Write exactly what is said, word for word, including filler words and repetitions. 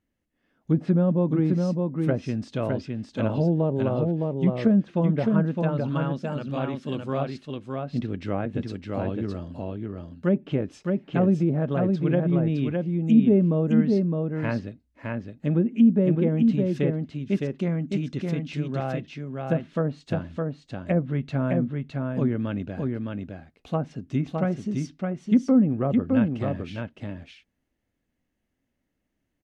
With some elbow grease, With some elbow grease fresh, installs, fresh installs, and a whole lot of love, whole lot of you love. transformed one hundred thousand miles and a body full of rust, full of rust into a drive that's, into a drive all, that's your own. all your own. Brake kits, Brake kits L E D headlights, L E D whatever, headlights you need. whatever you need. eBay Motors, eBay Motors has it. Has it. And with eBay and with guaranteed eBay fit, guaranteed it's fit, guaranteed it's to guaranteed fit your ride, fit your ride the first time, the first time, every time, every time, or your money back, or your money back. Plus at these Plus prices, at these prices, you're burning rubber, you're burning not rubber, cash. not cash.